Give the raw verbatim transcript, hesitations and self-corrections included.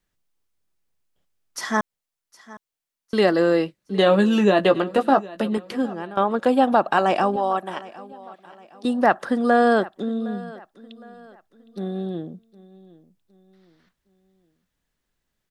ใช่ เหลือเลย เดี๋ยวมันเหลือ เดี๋ยวมันก็แบบไปนึกถึงอะเนาะ มันก็ยังแบบอาลัยอาวรณ์อะ ยิ่งแบบเพิ่งเลิก อืม อืม